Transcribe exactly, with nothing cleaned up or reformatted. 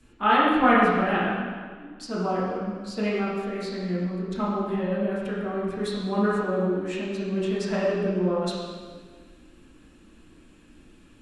I'm quite as bad, said Lightwood, sitting up facing him with a tumbled head after going through some wonderful evolutions in which his head had been the lowest